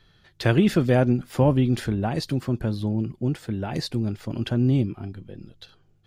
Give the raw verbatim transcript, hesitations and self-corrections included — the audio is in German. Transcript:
Tarife werden vorwiegend für Leistungen von Personen und für Leistungen von Unternehmen angewendet.